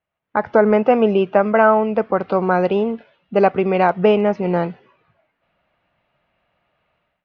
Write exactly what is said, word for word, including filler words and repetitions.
Actualmente milita en Brown de Puerto Madryn de la Primera B Nacional.